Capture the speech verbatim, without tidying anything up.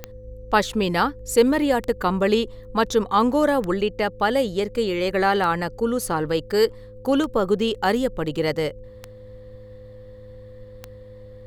பஷ்மினா, செம்மறியாட்டுக் கம்பளி மற்றும் அங்கோரா உள்ளிட்ட பல இயற்கை இழைகளால் ஆன குலு சால்வைக்கு குலு பகுதி அறியப்படுகிறது.